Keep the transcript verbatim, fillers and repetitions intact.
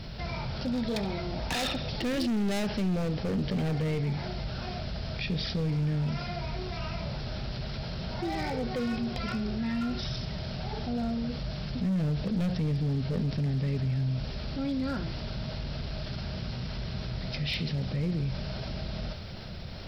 There's nothing more important than our baby. Just so you know. We have a baby kitty mouse. Hello. I know, but nothing is more important than our baby, honey. Why not? Because she's our baby.